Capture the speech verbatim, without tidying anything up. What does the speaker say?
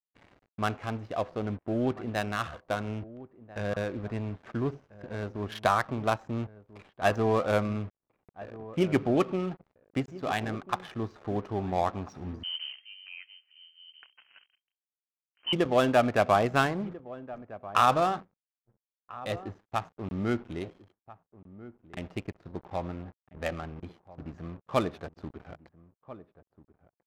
Man kann sich auf so einem Boot in der Nacht dann äh, über den Fluss äh, so starken lassen. Also ähm, viel geboten bis zu einem Abschlussfoto morgens um sieben. Viele wollen da mit dabei sein, aber es ist fast unmöglich, ein Ticket zu bekommen, wenn man nicht zu diesem College dazugehört.